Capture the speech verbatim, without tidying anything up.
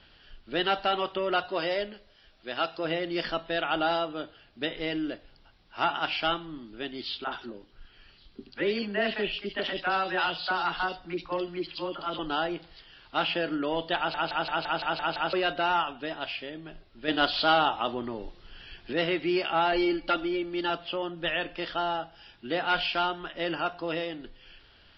ונתן אותו לכהן, והכהן יכפר עליו באל האשם ונסלח לו. ואם נפש תתחתה ועשה אחת מכל מצוות אדוני, אשר לא תעשה ידע ואשם, ונשא עוונו. והביא איל תמים מן הצאן בערכך לאשם אל הכהן,